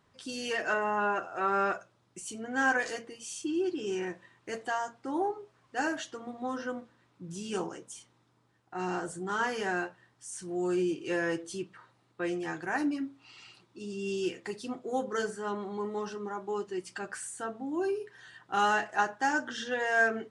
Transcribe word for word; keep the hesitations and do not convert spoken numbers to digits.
Такие э, э, семинары этой серии – это о том, да, что мы можем делать, э, зная свой э, тип по эннеаграмме, и каким образом мы можем работать как с собой, э, а также